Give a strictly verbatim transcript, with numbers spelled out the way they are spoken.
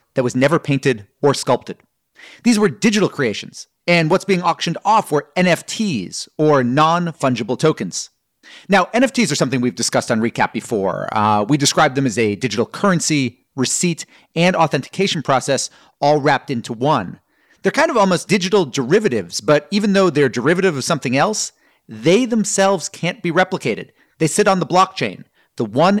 that was never painted or sculpted. These were digital creations, and what's being auctioned off were N F Ts, or non-fungible tokens. Now, N F Ts are something we've discussed on Recap before. Uh, we described them as a digital currency, receipt, and authentication process all wrapped into one. They're kind of almost digital derivatives, but even though they're derivative of something else, they themselves can't be replicated. They sit on the blockchain, the one